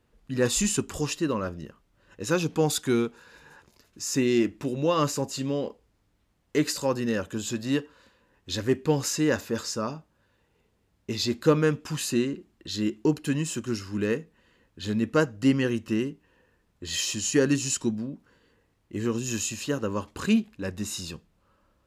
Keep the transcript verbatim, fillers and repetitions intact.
Il a su se projeter dans l'avenir. Et ça, je pense que c'est pour moi un sentiment extraordinaire que de se dire j'avais pensé à faire ça et j'ai quand même poussé, j'ai obtenu ce que je voulais, je n'ai pas démérité, je suis allé jusqu'au bout et aujourd'hui je suis fier d'avoir pris la décision.